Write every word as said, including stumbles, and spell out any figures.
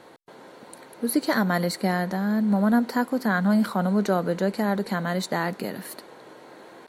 روزی که عملش کردن مامانم تک و تنها این خانم رو جا به جا کرد و کمرش درد گرفت.